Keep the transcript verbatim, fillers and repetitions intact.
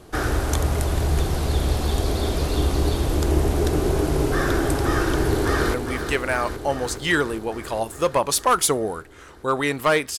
And we've given out almost yearly what we call the Bubba Sparks Award, where we invite